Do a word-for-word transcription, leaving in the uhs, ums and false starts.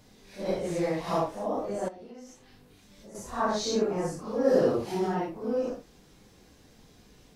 It's very helpful is I use this pot of shoe as glue, and I glue